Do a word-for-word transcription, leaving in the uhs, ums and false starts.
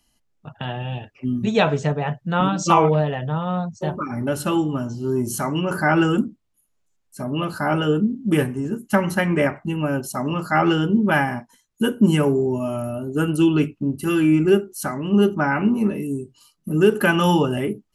À, Ừ. lý do vì sao vậy anh? Nó Lý do sâu hay là nó không sao? phải nó sâu mà rồi sóng nó khá lớn, sóng nó khá lớn, biển thì rất trong xanh đẹp nhưng mà sóng nó khá lớn, và rất nhiều ờ, dân du lịch chơi lướt sóng lướt ván như lại lướt cano ở đấy.